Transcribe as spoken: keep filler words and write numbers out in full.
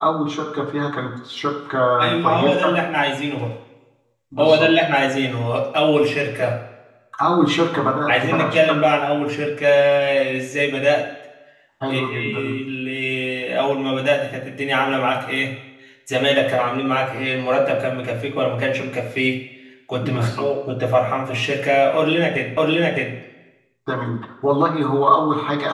اول شبكه فيها كانت شبكه ايوه، هو ده اللي كويسه. احنا عايزينه بقى. هو ده اللي بالظبط. احنا عايزينه، اول شركة. اول شركه بدات عايزين بقى نتكلم بقى اشتغل. عن اول شركة. ازاي بدأت؟ حلو جدا. اللي اول ما بدأت كانت الدنيا عاملة معاك ايه؟ زمايلك كانوا عاملين معاك ايه؟ المرتب كان مكفيك ولا ما كانش مكفيك؟ كنت مخنوق؟ بالظبط. كنت فرحان في الشركة؟ قول لنا كده، قول لنا كده. تمام، والله هو اول حاجه